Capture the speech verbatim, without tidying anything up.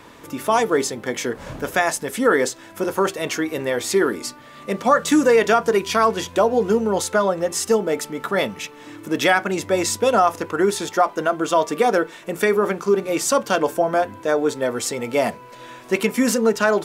fifty-five racing picture, The Fast and the Furious, for the first entry in their series. In part two, they adopted a childish double numeral spelling that still makes me cringe. For the Japanese-based spin-off, the producers dropped the numbers altogether in favor of including a subtitle format that was never seen again. The confusingly titled